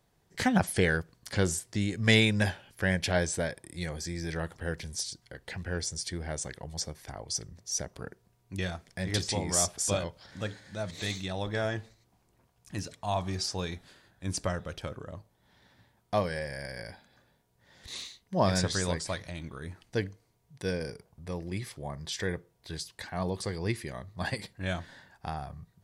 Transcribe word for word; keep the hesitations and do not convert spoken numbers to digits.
kind of fair because the main franchise that, you know, is easy to draw comparisons comparisons to has like almost a thousand separate yeah entities. It gets a little rough, so but like that big yellow guy is obviously inspired by Totoro. Oh yeah, yeah, yeah. Well, except for he looks like, like angry. The the the leaf one straight up just kind of looks like a Leafeon. Like yeah, um,